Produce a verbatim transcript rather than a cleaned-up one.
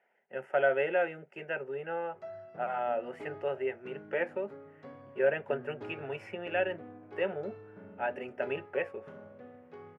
En Falabella vi un kit de Arduino a doscientos diez mil pesos y ahora encontré un kit muy similar en Temu a treinta mil pesos.